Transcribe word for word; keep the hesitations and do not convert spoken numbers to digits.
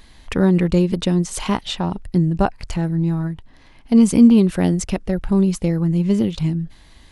or under David Jones's hat shop in the Buck Tavern yard, and his Indian friends kept their ponies there when they visited him.